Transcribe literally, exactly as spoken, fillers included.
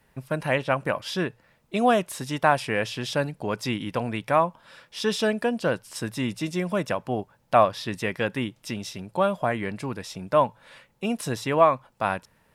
分台长表示，因为慈济大学师生国际移动力高，师生跟着慈济基金会脚步到世界各地进行关怀援助的行动，因此希望把